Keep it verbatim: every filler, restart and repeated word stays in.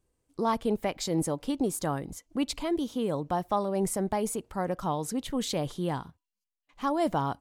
like infections or kidney stones, which can be healed by following some basic protocols which we'll share here. However,